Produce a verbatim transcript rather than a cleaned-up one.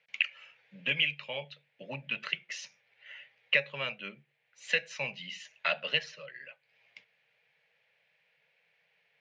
deux mille trente, route de Trix. quatre-vingt-deux, sept cent dix à Bressolles.